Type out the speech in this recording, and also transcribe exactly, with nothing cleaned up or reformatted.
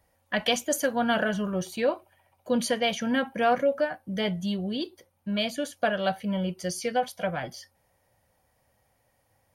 Aquesta segona resolució concedeix una pròrroga de díhuit mesos per a la finalització dels treballs.